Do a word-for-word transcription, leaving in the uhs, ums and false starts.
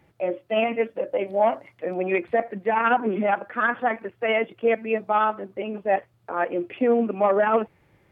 and standards that they want. And when you accept a job and you have a contract that says you can't be involved in things that uh, impugn the morality